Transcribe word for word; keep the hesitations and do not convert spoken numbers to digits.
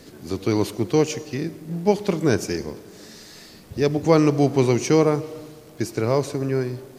За той лоскуточок, і Бог торкнеться його. Я буквально був позавчора, підстригався в нього.